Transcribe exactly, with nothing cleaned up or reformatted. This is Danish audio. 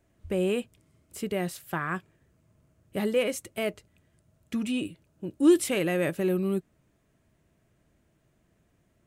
tilbage til deres far. Jeg har læst, at Dudi, hun udtaler i hvert fald, at hun